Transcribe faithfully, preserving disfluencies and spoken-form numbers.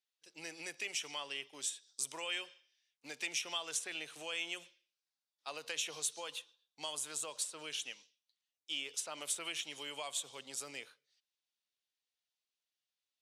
не, не тим, що мали якусь зброю, не тим, що мали сильних воїнів, але те, що Господь мав зв'язок з Всевишнім. І саме Всевишній воював сьогодні за них.